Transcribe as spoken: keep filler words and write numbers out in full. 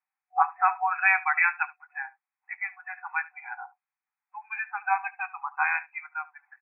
आप सब बोल रहे हैं बढ़िया सब कुछ है, लेकिन मुझे समझ नहीं आ रहा। तुम मुझे समझा सकता तो बताया कि मतलब